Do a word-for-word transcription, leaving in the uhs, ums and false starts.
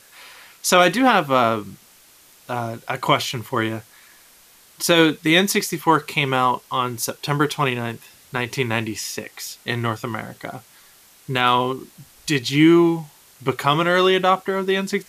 So I do have a, a, a question for you. So the N sixty-four came out on September twenty-ninth, nineteen ninety-six in North America. Now, did you become an early adopter of the N sixty-four?